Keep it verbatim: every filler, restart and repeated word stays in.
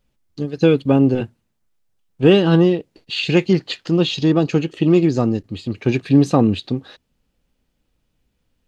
Evet, evet, ben de. Ve hani Shrek ilk çıktığında Shrek'i ben çocuk filmi gibi zannetmiştim. Çocuk filmi sanmıştım.